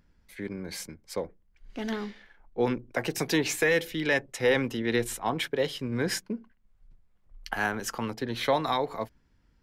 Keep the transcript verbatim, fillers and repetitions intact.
führen müssen. So. Genau. Und da gibt es natürlich sehr viele Themen, die wir jetzt ansprechen müssten. Ähm, es kommt natürlich schon auch auf